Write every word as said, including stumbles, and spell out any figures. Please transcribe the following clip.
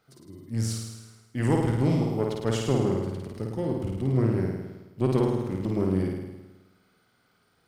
Из, его придумал, вот почтовые вот эти протоколы придумали до того, как придумали